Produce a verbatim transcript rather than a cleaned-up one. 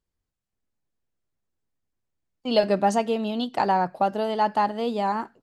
Y lo que pasa que en Múnich a las cuatro de la tarde ya